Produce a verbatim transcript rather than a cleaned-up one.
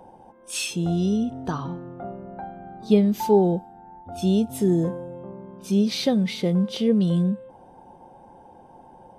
祈祷，因父及子及圣神之名。